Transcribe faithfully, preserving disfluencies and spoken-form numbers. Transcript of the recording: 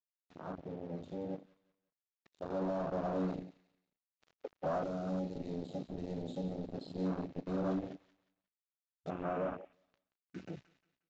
عبده ورسوله صلى الله عليه وعلى آله وصحبه وسلم تسليما كثيرا. أما بعد